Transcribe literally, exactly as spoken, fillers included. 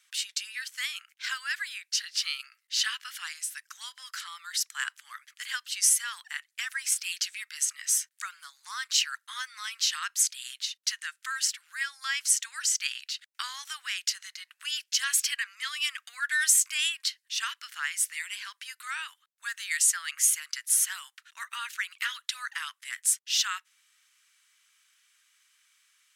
you do your thing, however you cha-ching. Shopify is the global commerce platform that helps you sell at every stage of your business. From the launch your online shop stage to the first real-life store stage, all the way to the did we just hit a million orders stage. Shopify's there to help you grow. Whether you're selling scented soap or offering outdoor outfits, Shop